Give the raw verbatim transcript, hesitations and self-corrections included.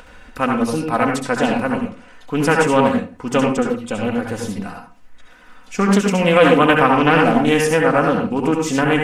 하는 것은 바람직하지 않다며 군사 지원에 부정적 입장을 밝혔습니다. 숄츠 총리가 이번에 방문한 남미의 세 나라는 모두 지난해